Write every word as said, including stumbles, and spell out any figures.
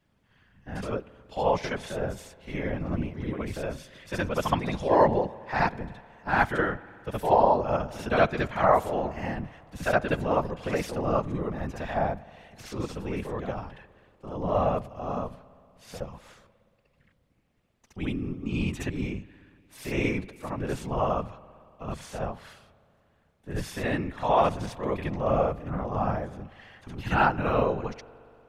That's what Paul Tripp says here, and let me read what he says. He says, but something horrible happened after the fall. A seductive, powerful, and deceptive love replaced the love we were meant to have exclusively for God, the love of self. We need to be saved from this love of self. This sin causes this broken love in our lives, and so we cannot know what